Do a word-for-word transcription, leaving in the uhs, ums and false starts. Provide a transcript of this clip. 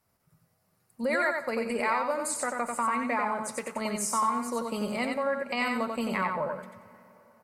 Lyrically, the album struck a fine balance between songs looking inward and looking outward.